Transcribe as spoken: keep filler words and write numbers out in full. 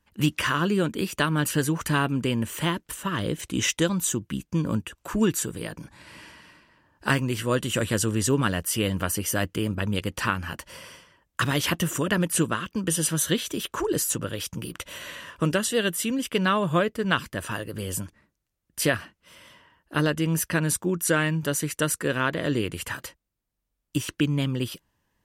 Wie Carly und ich damals versucht haben, den Fab Five die Stirn zu bieten und cool zu werden. Eigentlich wollte ich euch ja sowieso mal erzählen, was sich seitdem bei mir getan hat. Aber ich hatte vor, damit zu warten, bis es was richtig Cooles zu berichten gibt. Und das wäre ziemlich genau heute Nacht der Fall gewesen. Tja, allerdings kann es gut sein, dass sich das gerade erledigt hat. Ich bin nämlich